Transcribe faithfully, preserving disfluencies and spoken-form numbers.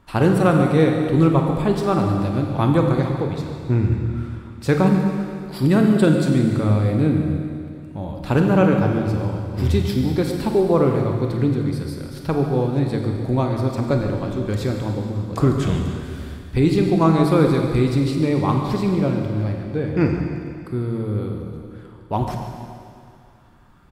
다른 사람에게 돈을 받고 팔지만 않는다면 완벽하게 합법이죠. 음. 제가 한 구 년 전쯤인가에는 어, 다른 나라를 가면서 굳이 중국에 스탑오버를 해갖고 들른 적이 있었어요. 스탑오버는 이제 그 공항에서 잠깐 내려가지고 몇 시간 동안 머무는 거죠. 그렇죠. 베이징 공항에서 이제 베이징 시내에 왕푸징이라는 동네가 있는데 음. 그 왕푸